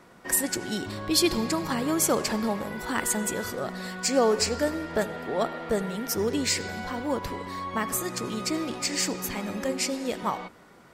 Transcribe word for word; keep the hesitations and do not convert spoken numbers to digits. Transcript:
马克思主义必须同中华优秀传统文化相结合，只有植根本国本民族历史文化沃土，马克思主义真理之树才能根深叶茂。